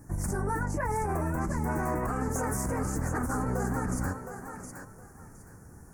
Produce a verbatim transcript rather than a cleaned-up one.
So much rage, arms outstretched, I'm on the hunt.